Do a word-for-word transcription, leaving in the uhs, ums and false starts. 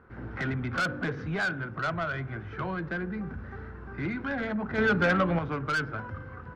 el invitado especial del programa de En el Show de Charitín. Y pues, hemos querido tenerlo como sorpresa.